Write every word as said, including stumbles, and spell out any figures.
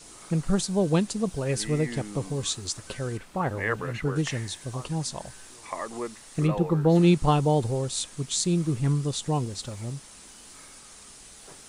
and Percival went to the place where they kept the horses that carried firewood and provisions for the castle. Hardwood and he took a bony piebald horse, which seemed to him the strongest of them.